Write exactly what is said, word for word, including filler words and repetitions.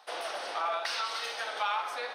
Uh, something's gonna box it.